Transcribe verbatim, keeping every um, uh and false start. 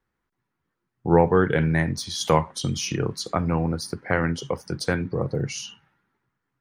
Robert and Nancy Stockton Shields are known as the parents of the ten brothers.